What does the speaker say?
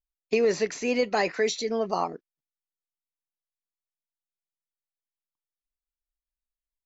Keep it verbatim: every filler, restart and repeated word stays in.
He was succeeded by Christian Levart.